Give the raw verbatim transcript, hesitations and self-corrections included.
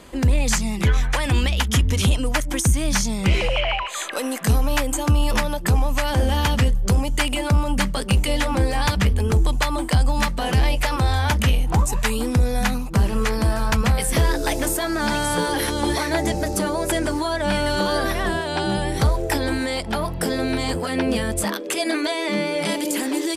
Mission. When I'm at you, keep it, hit me with precision. When you call me and tell me you wanna come over, I love it. Tumitigil ang mundo pag ika'y lumalapit. Ano pa ba magagawa para ikaw maakit? Sabihin mo lang para malaman. It's hot like the summer. Wanna dip my toes in the water. Oh, color me, oh, color me when you're talking to me. Every time you look